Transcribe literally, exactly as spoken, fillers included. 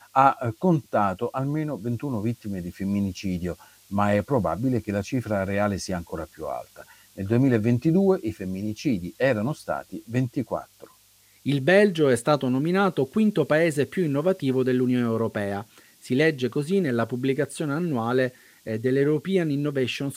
ha eh, contato almeno ventuno vittime di femminicidio, ma è probabile che la cifra reale sia ancora più alta. Nel duemilaventidue i femminicidi erano stati ventiquattro. Il Belgio è stato nominato quinto paese più innovativo dell'Unione Europea. Si legge così nella pubblicazione annuale eh, dell'European Innovation